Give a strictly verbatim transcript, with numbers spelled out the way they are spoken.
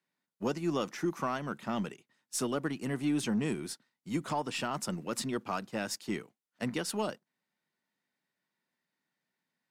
Whether you love true crime or comedy, celebrity interviews or news, you call the shots on what's in your podcast queue. And guess what?